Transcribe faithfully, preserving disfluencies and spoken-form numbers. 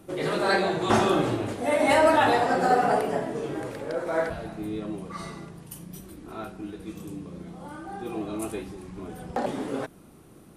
यसमा ताराको गुरु ए हेबाट हेबाट तारा लागि छ ती अमो आ कुलले ती जुम त्यो रमजानमा चाहिँ